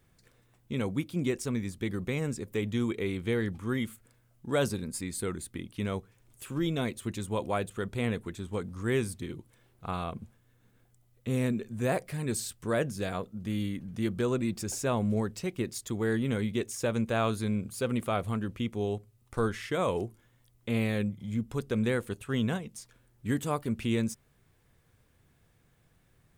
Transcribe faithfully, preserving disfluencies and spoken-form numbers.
you know, we can get some of these bigger bands if they do a very brief residency, so to speak. You know, three nights, which is what Widespread Panic, which is what Grizz do. Um, and that kind of spreads out the the ability to sell more tickets to where, you know, you get seven thousand, seventy-five hundred people per show, and you put them there for three nights. You're talking P N C